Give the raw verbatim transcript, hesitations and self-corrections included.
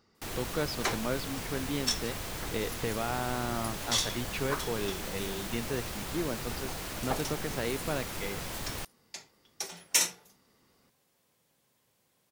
tocas o te mueves mucho el diente, eh, te va a salir chueco el, el diente definitivo. Entonces no te toques ahí para que